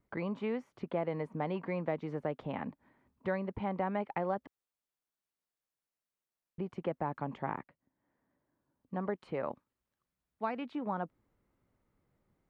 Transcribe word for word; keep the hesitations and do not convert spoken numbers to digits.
green juice to get in as many green veggies as I can. During the pandemic, I let the to get back on track. Number two, why did you want to